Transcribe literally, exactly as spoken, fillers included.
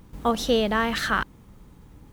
โอเคได้ค่ะ